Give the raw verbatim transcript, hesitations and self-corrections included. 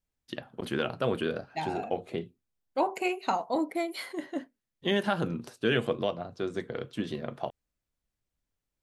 yeah, 我觉得啦，但我觉得就是 OK。OK， 好 OK， 因为它很有点混乱啊，就是这个剧情很跑。